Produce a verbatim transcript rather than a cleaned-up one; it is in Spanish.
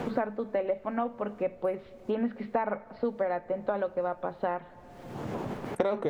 usar tu teléfono porque pues tienes que estar súper atento a lo que va a pasar. Creo que